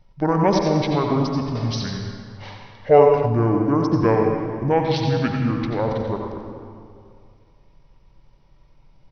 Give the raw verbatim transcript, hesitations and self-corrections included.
But I must go into my bracelet to Lucy. Hark, no, there's the bell, and I'll just leave it here till after prayer.